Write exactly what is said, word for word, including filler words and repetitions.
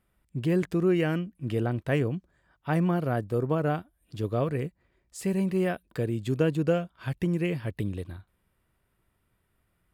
ᱜᱮᱞᱛᱩᱨᱩᱭ ᱟᱱ ᱜᱮᱞᱟᱝ ᱛᱟᱭᱚᱢ, ᱟᱭᱢᱟ ᱨᱟᱡᱽᱫᱚᱨᱵᱟᱨ ᱟᱜ ᱡᱚᱜᱟᱣᱨᱮ ᱥᱮᱨᱮᱧ ᱨᱮᱭᱟᱜ ᱠᱟᱹᱨᱤ ᱡᱩᱫᱟᱹ ᱡᱩᱫᱟᱹ ᱦᱟᱹᱴᱤᱧ ᱨᱮ ᱦᱟᱹᱴᱤᱧ ᱞᱮᱱᱟ ᱾